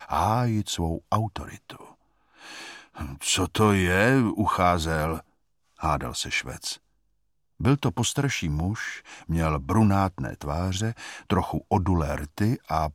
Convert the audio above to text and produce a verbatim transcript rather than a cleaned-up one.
hájit svou autoritu. Co to je, ucházel, hádal se Švec. Byl to postarší muž, měl brunátné tváře, trochu odulé rty a